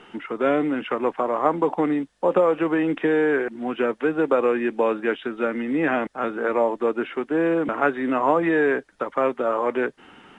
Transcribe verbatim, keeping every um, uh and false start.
شدن انشالله فراهم بکنیم. با توجه به اینکه مجوز برای بازگشت زمینی هم از عراق داده شده، هزینه های سفر در حال